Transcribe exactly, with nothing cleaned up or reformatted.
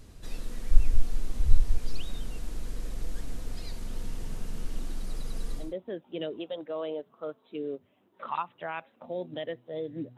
And this is, you know, even going as close to cough drops, cold medicine,